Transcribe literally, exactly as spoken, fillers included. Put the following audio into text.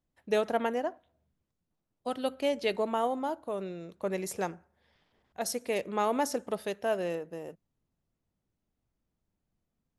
de otra manera, por lo que llegó Mahoma con, con el Islam. Así que Mahoma es el profeta de, de-